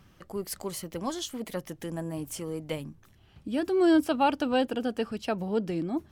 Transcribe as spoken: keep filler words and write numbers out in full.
Таку екскурсію ти можеш витратити на неї цілий день? Я думаю, це варто витратити хоча б годину,